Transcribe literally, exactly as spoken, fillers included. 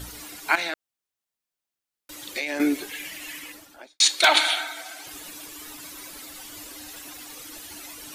I have, and stuff